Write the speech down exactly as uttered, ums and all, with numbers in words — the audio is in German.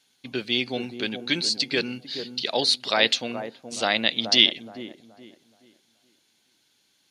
die Bewegung begünstigen die Ausbreitung seiner Idee.